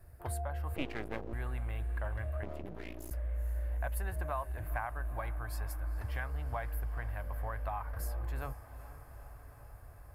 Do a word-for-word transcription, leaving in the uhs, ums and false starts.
with special features that really make garment printing a breeze. Epson has developed a fabric wiper system that gently wipes the printhead before it docks, which is a